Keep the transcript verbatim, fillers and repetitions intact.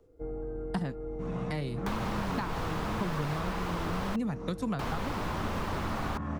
À, ê, tao không muốn nói. Nhưng mà nói chung là tao biết